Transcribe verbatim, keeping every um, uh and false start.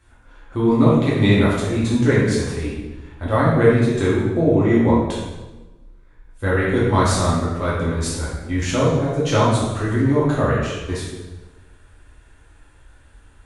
who will not give me enough to eat and drink," said he, "and I am ready to do all you want." "Very good, my son," replied the minister. "You shall have the chance of proving your courage this